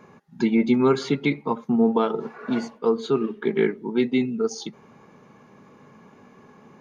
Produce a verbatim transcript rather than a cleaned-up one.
The University of Mobile is also located within the city.